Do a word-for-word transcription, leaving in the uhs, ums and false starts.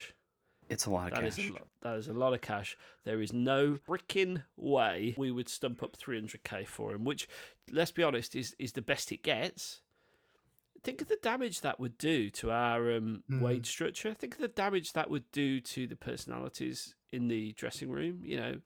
It's a lot of that cash. Is a lot, that is a lot of cash. There is no freaking way we would stump up three hundred k for him, which, let's be honest, is, is the best it gets. Think of the damage that would do to our um, mm. wage structure. Think of the damage that would do to the personalities in the dressing room. You know,